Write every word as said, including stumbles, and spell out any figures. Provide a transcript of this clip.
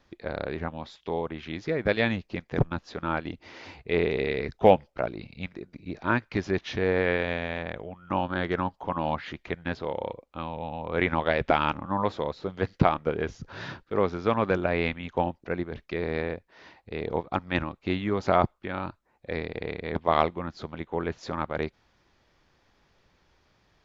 eh, diciamo, storici, sia italiani che internazionali, e comprali, in- anche se c'è un nome che non conosci, che ne so, oh, Rino Gaetano, non lo so, sto inventando adesso, però se sono della EMI, comprali perché eh, o- almeno che io sappia, eh, valgono, insomma, li colleziona parecchio.